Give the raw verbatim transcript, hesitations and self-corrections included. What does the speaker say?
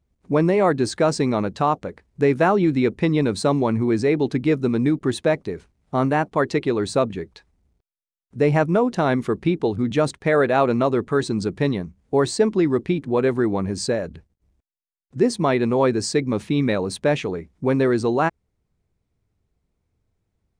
When they are discussing on a topic, they value the opinion of someone who is able to give them a new perspective on that particular subject. They have no time for people who just parrot out another person's opinion or simply repeat what everyone has said. This might annoy the Sigma female, especially when there is a lack